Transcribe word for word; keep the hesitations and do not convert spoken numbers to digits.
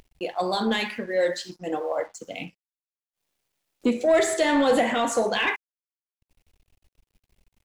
Alumni Career Achievement Award today. Before STEM was a household act,